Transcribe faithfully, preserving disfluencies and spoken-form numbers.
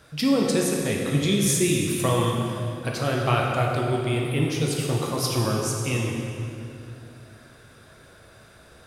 Do you anticipate, could you see from a time back that there would be an interest from customers in